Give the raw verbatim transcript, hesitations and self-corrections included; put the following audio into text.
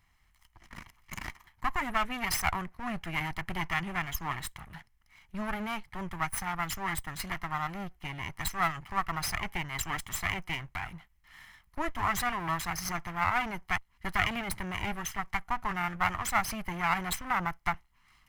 Koko hyvä viljassa on kuituja, joita pidetään hyvänä suolistolle. Juuri ne tuntuvat saavan suoliston sillä tavalla liikkeelle, että suolan ruokamassa etenee suolistossa eteenpäin. Kuitu on selluloosaa sisältävää ainetta, jota elimistömme ei voi sulattaa kokonaan, vaan osa siitä jää aina sulamatta,